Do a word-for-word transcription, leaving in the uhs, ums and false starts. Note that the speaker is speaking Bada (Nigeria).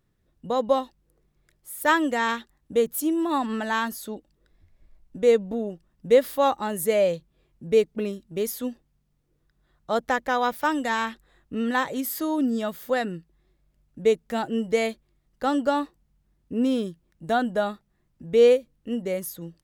bobo sangga betimon mlasu bebu befo onze bekpli besu. Otaka-wafangga mla isu niofuem bekan nde kangan ni dandan be ndesu.